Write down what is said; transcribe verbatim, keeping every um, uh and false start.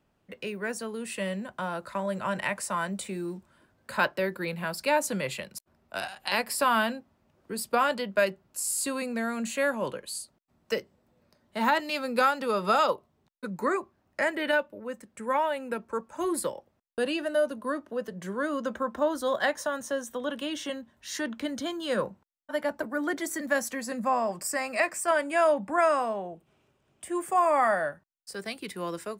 a resolution uh, calling on Exxon to cut their greenhouse gas emissions. Uh, Exxon responded by suing their own shareholders. That it hadn't even gone to a vote. The group ended up withdrawing the proposal. But even though the group withdrew the proposal, Exxon says the litigation should continue. They got the religious investors involved saying, Exxon, yo, bro, too far. So thank you to all the folks